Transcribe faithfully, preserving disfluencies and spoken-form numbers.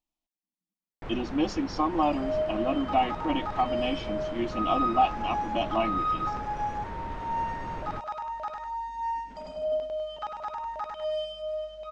It is missing some letters and letter diacritic combinations used in other Latin alphabet languages.